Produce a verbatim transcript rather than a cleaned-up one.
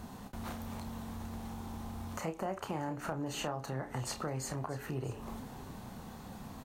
Take that can from the shelter and spray some graffiti.